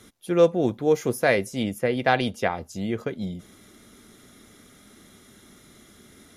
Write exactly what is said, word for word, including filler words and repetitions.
俱乐部多数赛季在意大利甲级和乙